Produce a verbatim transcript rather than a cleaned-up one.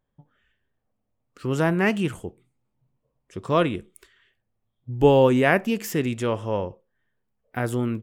روزن نگیر. خب چه کاریه؟ باید یک سری جاها از اون